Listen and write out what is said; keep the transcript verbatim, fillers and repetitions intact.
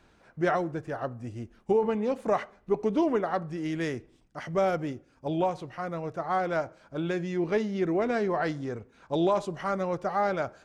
بعودة عبده، هو من يفرح بقدوم العبد إليه. أحبابي، الله سبحانه وتعالى الذي يغير ولا يعير، الله سبحانه وتعالى